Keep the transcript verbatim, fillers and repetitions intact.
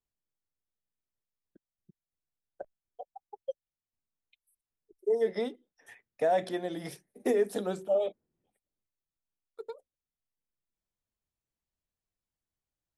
Ok, ok. Cada quien elige. Ese no estaba.